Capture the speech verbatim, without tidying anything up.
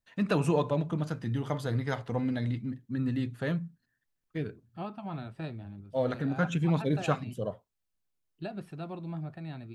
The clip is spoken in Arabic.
انت وذوقك بقى ممكن مثلا تديله خمسة جنيه كده احترام منك ليك، مني ليك، فاهم كده. اه طبعا انا فاهم يعني، اه بس لكن ما كانش فيه مصاريف وحتى شحن يعني، بصراحه. لا بس ده برضو مهما كان يعني